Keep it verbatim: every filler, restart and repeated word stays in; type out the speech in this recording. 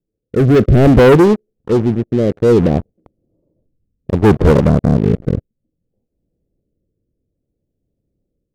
Is it Tom Brady? Or is he just another quarterback? A good quarterback, obviously.